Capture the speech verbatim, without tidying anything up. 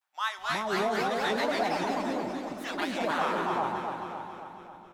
ไม่เว้ยไม่เว้ยไม่เว้ย